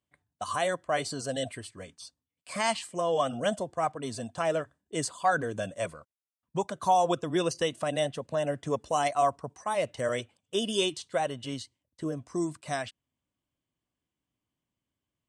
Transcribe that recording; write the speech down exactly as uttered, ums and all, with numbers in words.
the higher prices and interest rates. Cash flow on rental properties in Tyler is harder than ever. Book a call with the Real Estate Financial Planner to apply our proprietary eighty-eight strategies to improve cash